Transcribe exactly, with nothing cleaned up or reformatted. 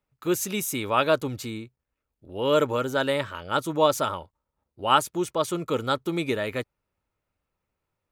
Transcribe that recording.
कसली सेवा गा तुमची? वरभर जालें हांगांच उबो आसां हांव. वासपूस पासून करनात तुमी गिरायकाची.